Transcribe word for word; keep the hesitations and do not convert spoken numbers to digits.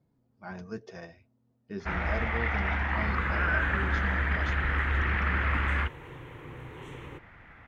Milite is an edible that is planted by Aboriginal customers.